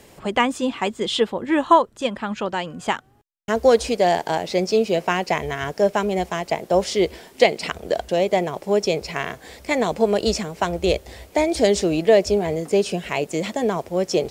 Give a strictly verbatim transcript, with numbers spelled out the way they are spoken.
会担心孩子是否日后健康受到影响。他过去的呃神经学发展啊，各方面的发展都是正常的。所谓的脑波检查，看脑波有没有异常放电，单纯属于热痉挛的这群孩子，他的脑波检